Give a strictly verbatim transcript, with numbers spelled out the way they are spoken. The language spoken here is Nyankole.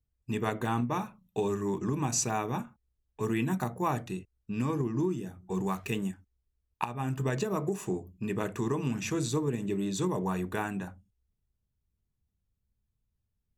nibagamba oru rumasaba orwine akakwate n'oruruya orwa Kenya. Abantu bajya bagufu nibatuura omu nshozi z'oburengero bw'izooba bwa Uganda.